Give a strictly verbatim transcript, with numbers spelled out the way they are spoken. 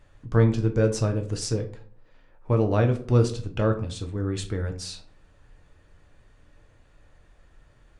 Bring to the bedside of the sick what a light of bliss to the darkness of weary spirits.